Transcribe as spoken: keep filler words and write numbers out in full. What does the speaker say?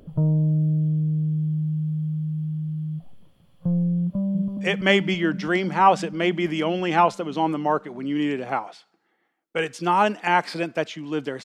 It may be your dream house. It may be the only house that was on the market when you needed a house. But it's not an accident that you live there.